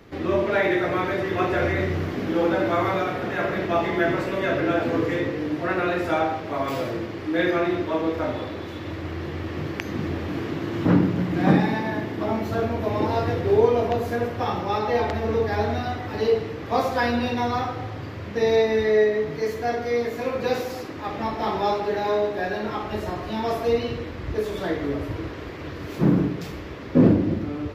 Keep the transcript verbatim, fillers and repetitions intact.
ਲੋਕ ਪੜ੍ਹਾਈ ਦੇ ਕੰਮਾਂ ਵਿੱਚ ਵੱਧ ਚੜ੍ਹ ਕੇ ਯੋਗਦਾਨ ਪਾਵਾਂਗਾ ਅਤੇ ਆਪਣੇ ਬਾਕੀ ਮੈਂਬਰਸ ਨੂੰ ਵੀ ਆਪਣੇ ਨਾਲ ਜੋੜ ਕੇ ਉਹਨਾਂ ਨਾਲ ਹੀ ਸਾਥ ਪਾਵਾਂਗਾ। ਮਿਹਰਬਾਨੀ, ਬਹੁਤ ਬਹੁਤ ਧੰਨਵਾਦ। ਮੈਂ ਪਰਮ ਸਰ ਨੂੰ ਕਹਾਂਗਾ ਕਿ ਦੋ ਲਫ਼ਜ਼ ਸਿਰਫ ਧੰਨਵਾਦ ਦੇ ਆਪਣੇ ਵੱਲੋਂ ਕਹਿਣਾ, ਅਜੇ ਫਸਟ ਟਾਈਮ ਨੇ ਇਹਨਾਂ ਦਾ, ਤੇ ਇਸ ਕਰਕੇ ਸਿਰਫ ਜਸਟ ਆਪਣਾ ਧੰਨਵਾਦ ਜਿਹੜਾ ਉਹ ਕਹਿ ਦੇਣ ਆਪਣੇ ਸਾਥੀਆਂ ਵਾਸਤੇ ਵੀ ਤੇ ਸੁਸਾਇਟੀ ਵਾਸਤੇ।